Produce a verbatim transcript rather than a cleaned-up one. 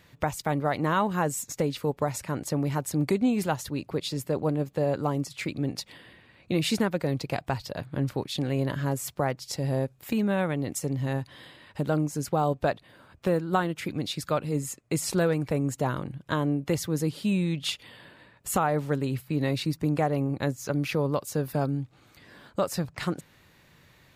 best friend right now has stage four breast cancer, and we had some good news last week, which is that one of the lines of treatment, you know, she's never going to get better, unfortunately, and it has spread to her femur and it's in her, her lungs as well. But the line of treatment she's got is, is slowing things down. And this was a huge sigh of relief. You know, she's been getting, as I'm sure lots of um, lots of cancer